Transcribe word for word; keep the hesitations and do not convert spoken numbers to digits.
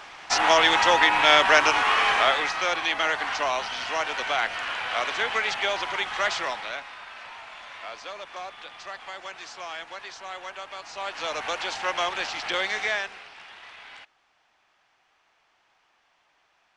While you were talking, uh, Brendan, uh, it was third in the American trials, which is right at the back. Uh, the two British girls are putting pressure on there. Uh, Zola Budd, tracked by Wendy Sly, and Wendy Sly went up outside Zola Budd just for a moment, as she's doing again.